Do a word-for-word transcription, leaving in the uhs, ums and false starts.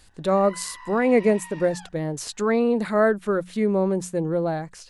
The dog sprang against the breastband, strained hard for a few moments, then relaxed.